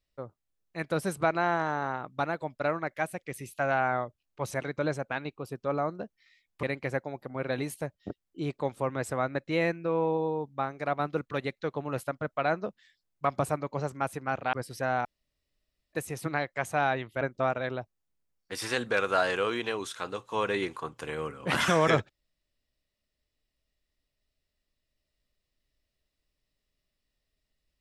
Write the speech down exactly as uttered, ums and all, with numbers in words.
Entonces van a, van a comprar una casa que sí está, posee rituales satánicos y toda la onda. Quieren que sea como que muy realista. Y conforme se van metiendo, van grabando el proyecto de cómo lo están preparando, van pasando cosas más y más raras. O sea, si es una casa infernal en toda regla. Ese es el verdadero vine buscando cobre y encontré oro. Oro.